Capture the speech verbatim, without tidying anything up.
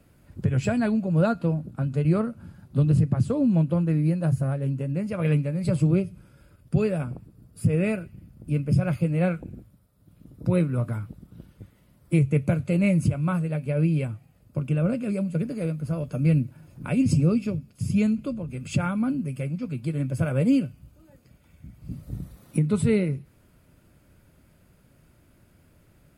Pero ya en algún comodato anterior, donde se pasó un montón de viviendas a la Intendencia, para que la Intendencia a su vez pueda ceder y empezar a generar pueblo acá, este, pertenencia más de la que había, porque la verdad que había mucha gente que había empezado también a irse, y hoy yo siento, porque llaman, de que hay muchos que quieren empezar a venir. Y entonces